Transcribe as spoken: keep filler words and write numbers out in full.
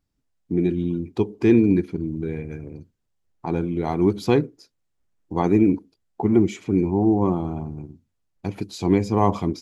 من التوب عشرة في ال- على ال- على الويب سايت. وبعدين كل ما اشوف ان هو ألف وتسعمية وسبعة وخمسين